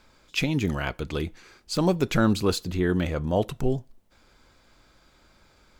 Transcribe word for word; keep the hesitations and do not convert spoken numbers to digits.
changing rapidly. Some of the terms listed here may have multiple